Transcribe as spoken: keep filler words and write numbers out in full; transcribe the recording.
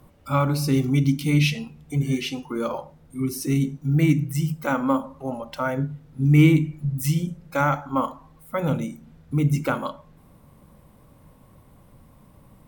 How to say medication in Haitian Creole? You will say médicament. One more time. Médicament. Finally, médicament.